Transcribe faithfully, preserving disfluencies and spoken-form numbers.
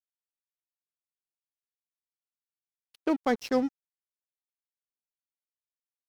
Что почем?